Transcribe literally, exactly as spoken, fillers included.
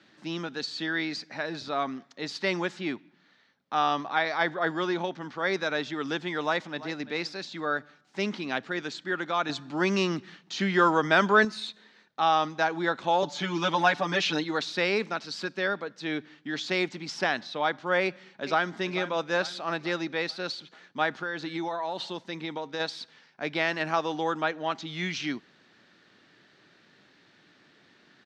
theme of this series has um, is staying with you. Um, I, I, I really hope and pray that as you are living your life on a daily basis, you are thinking. I pray the Spirit of God is bringing to your remembrance um, that we are called to live a life on mission, that you are saved, not to sit there, but to you're saved to be sent. So I pray, as I'm thinking about this on a daily basis, my prayer is that you are also thinking about this again and how the Lord might want to use you.